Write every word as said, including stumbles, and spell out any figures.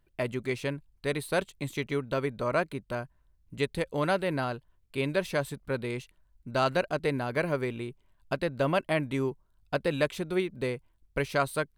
education ਤੇ research institute ਦਾ ਵੀ ਦੌਰਾ ਕੀਤਾ, ਜਿੱਥੇ ਉਨ੍ਹਾਂ ਦੇ ਨਾਲ ਕੇਂਦਰ ਸ਼ਾਸਿਤ ਪ੍ਰਦੇਸ਼, ਦਾਦਰ ਅਤੇ ਨਾਗਰ ਹਵੇਲੀ ਅਤੇ ਦਮਨ ਐਂਡ ਦਿਊ ਅਤੇ ਲਕਸ਼ਦ੍ਵੀਪ ਦੇ ਪ੍ਰਸ਼ਾਸਕ